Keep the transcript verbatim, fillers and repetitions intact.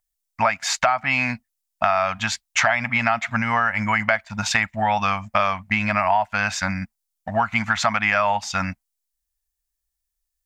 like stopping, uh, just trying to be an entrepreneur and going back to the safe world of, of being in an office and working for somebody else. And